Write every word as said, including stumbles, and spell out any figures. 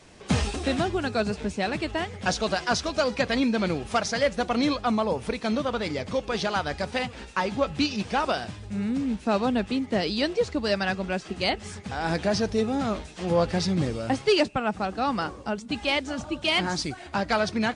Fem alguna cosa especial aquest any? Escolta, escolta el que tenim de menú. Farcellets de pernil amb meló, fricandó de vedella, copa gelada, cafè, aigua, vi i cava. Mmm, fa bona pinta. I on dius que podem anar a comprar els tiquets? A casa teva o a casa meva? Estigues per la falca, home. Els tiquets, els tiquets... Ah, sí. A Cal Espinac